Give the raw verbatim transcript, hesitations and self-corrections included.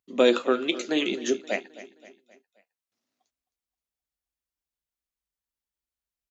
by her nickname in Japan.